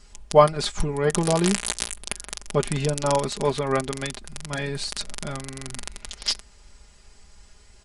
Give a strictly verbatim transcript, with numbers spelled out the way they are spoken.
one is full regularly. What we hear now is also a randomized um,